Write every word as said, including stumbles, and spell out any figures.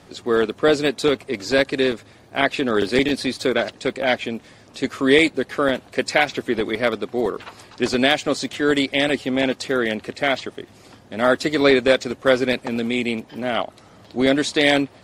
It's where the president took executive action, or his agencies took, took action to create the current catastrophe that we have at the border. It is a national security and a humanitarian catastrophe. And I articulated that to the president in the meeting now. We understand